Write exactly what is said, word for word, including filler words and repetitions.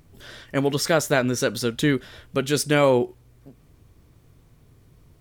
And we'll discuss that in this episode too, but just know